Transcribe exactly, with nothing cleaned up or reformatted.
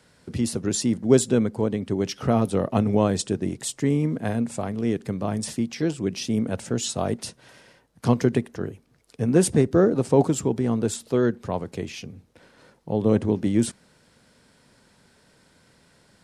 a piece of received wisdom according to which crowds are unwise to the extreme, and finally it combines features which seem at first sight contradictory. In this paper, the focus will be on this third provocation, although it will be useful